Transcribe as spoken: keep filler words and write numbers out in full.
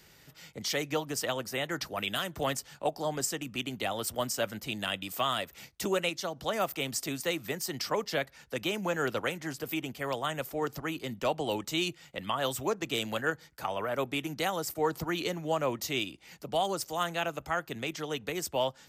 And Shai Gilgeous-Alexander, twenty-nine points. Oklahoma City beating Dallas one seventeen ninety-five. Two N H L playoff games Tuesday. Vincent Trocheck, the game winner. The Rangers defeating Carolina four three in double O T. And Miles Wood, the game winner. Colorado beating Dallas four three in one O T. The ball was flying out of the park in Major League Baseball.